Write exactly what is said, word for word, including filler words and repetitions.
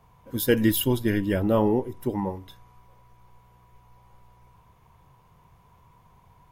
Elle possède les sources des rivières Nahon et Tourmente.